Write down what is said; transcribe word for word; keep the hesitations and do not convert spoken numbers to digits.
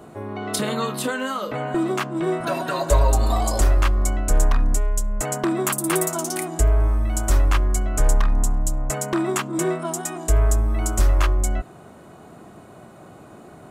Tango, turn up. Go, go, go.